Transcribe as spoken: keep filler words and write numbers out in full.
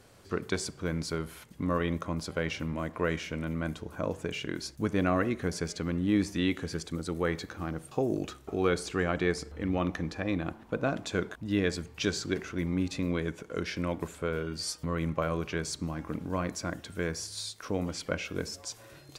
disciplines of marine conservation, migration and mental health issues within our ecosystem and use the ecosystem as a way to kind of hold all those three ideas in one container. But that took years of just literally meeting with oceanographers, marine biologists, migrant rights activists, trauma specialists,